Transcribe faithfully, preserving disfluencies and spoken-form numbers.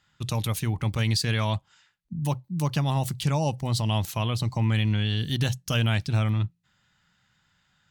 Totalt tror jag fjorton poäng i Serie A. Vad, vad kan man ha för krav på en sån anfallare som kommer in nu i, i detta United här och nu?